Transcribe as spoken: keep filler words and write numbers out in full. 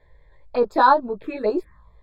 H R ਮੁਖੀ ਲਈ